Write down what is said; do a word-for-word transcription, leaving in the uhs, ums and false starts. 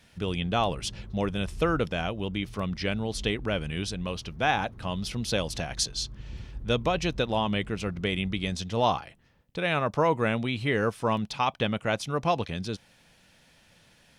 billion dollars. More than a third of that will be from general state revenues, and most of that comes from sales taxes. The budget that lawmakers are debating begins in July. Today on our program, we hear from top Democrats and Republicans as